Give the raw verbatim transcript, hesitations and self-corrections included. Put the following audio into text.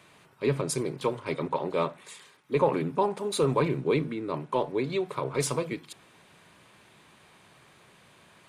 喺一份聲明中係咁講㗎。美國聯邦通訊委員會面臨國會要求喺十一月